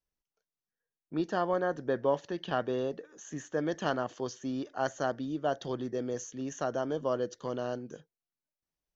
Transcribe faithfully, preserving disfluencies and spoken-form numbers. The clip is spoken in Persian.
میتواند به بافت کبد، سیستم تنفسی، عصبی و تولید مثلی صدمه وارد کنند.